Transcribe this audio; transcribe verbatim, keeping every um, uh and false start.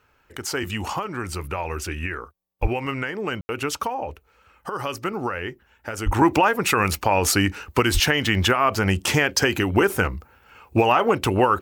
It could save you hundreds of dollars a year. A woman named Linda just called. Her husband, Ray, has a group life insurance policy, but is changing jobs and he can't take it with him. Well, I went to work